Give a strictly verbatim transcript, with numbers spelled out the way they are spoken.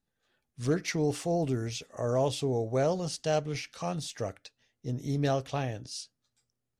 Virtual folders are also a well-established construct in email clients.